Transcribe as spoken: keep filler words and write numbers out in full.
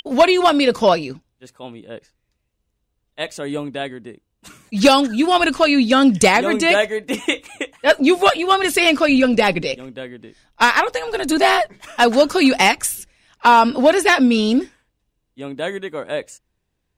What do you want me to call you? Just call me X. X or Young Dagger Dick. Young, you want me to call you Young Dagger Young Dick? Young Dagger Dick. you, you want me to say and call you Young Dagger Dick? Young Dagger Dick. Uh, I don't think I'm going to do that. I will call you X. Um, what does that mean? Young Dagger Dick or X?